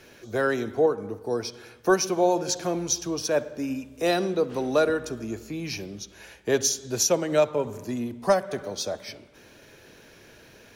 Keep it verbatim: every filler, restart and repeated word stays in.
Very important, of course. First of all, this comes to us at the end of the letter to the Ephesians. It's the summing up of the practical section.